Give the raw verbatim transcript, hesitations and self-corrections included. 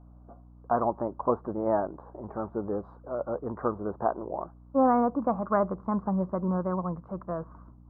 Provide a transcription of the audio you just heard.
I don't think, close to the end in terms of this uh, in terms of this patent war. And I think I had read that Samsung has said, you know, they're willing to take this